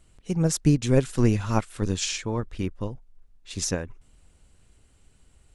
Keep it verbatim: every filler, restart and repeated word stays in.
"It must be dreadfully hot for the shore people," she said.